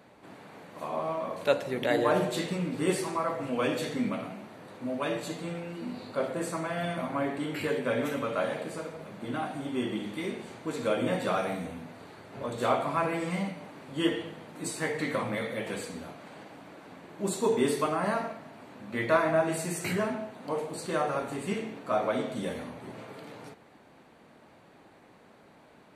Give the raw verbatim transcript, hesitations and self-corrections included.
तथ्य जुटाए। Mobile checking base हमारा मोबाइल चेकिंग बना। मोबाइल चेकिंग करते समय हमारी टीम के अधिकारियों ने बताया कि सर बिना ई वे बिल के कुछ गाड़ियां जा रही हैं और जा कहाँ रही हैं ये इस फैक्ट्री का हमें एड्रेस मिला। उसको बेस बनाया, डेटा एनालिसिस किया और उसके आधार से फिर कार्रवाई किया यहाँ।